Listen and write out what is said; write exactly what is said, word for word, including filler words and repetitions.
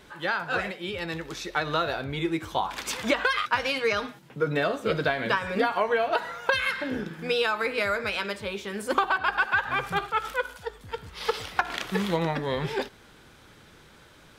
Yeah, we're okay. gonna eat and then she, I love it. Immediately clocked. Yeah. Are these real? The nails or the diamonds? Diamonds. Yeah, all real. Me over here with my imitations.